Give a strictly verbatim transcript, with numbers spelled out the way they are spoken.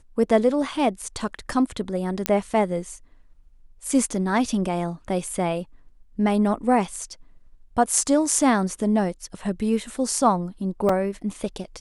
with their little heads tucked comfortably under their feathers. Sister Nightingale, they say, may not rest, but still sounds the notes of her beautiful song in grove and thicket.